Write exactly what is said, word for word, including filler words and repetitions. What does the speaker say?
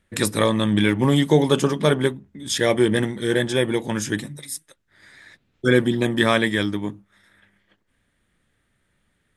Herkes tarafından bilir. Bunu ilkokulda çocuklar bile şey yapıyor. Benim öğrenciler bile konuşuyor kendi arasında. Böyle bilinen bir hale geldi bu.